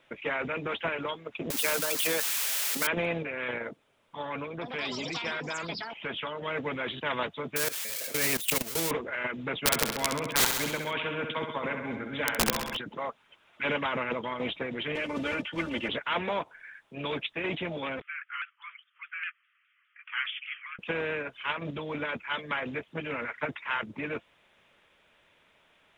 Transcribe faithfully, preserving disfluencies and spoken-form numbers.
کردن داشتن اعلام میکردن که من این قانون رو پیگیری کردم سه چهار ماه گذشته توسط رئیس جمهور به صورت قانون تحویل ما شده تا کار بودجه انجام بشه، تا بره مراحل قانونیش طی بشه، یه مقدار طول میکشه. اما نکته‌ای که مهمه تشکیلات هم دولت هم مجلس میدونن اصلا تبدیل